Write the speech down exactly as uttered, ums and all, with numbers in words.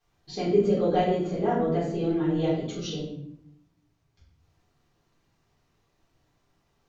Sentitzeko gai etzela bota zion Mariak itsusi.